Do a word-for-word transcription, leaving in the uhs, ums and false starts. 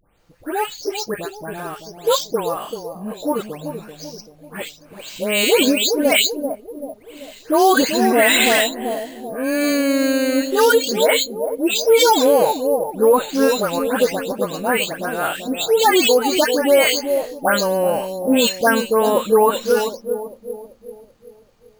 これ、これだったら、ちょっとは残ると思います。はい。えー、みっつめ。そうですね。うーん、そうですね。一度も、ロースーパーを食べたことのない方が、いきなりご自宅で、あの、インスタントロース